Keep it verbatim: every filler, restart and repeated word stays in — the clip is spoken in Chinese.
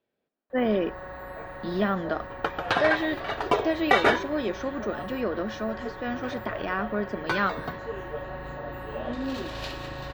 对，一样的。但是但是有的时候也说不准，就有的时候它虽然说是打压或者怎么样，